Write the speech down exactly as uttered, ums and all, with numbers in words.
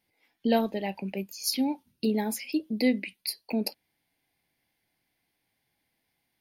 Lors de la compétition, il inscrit deux buts, contre.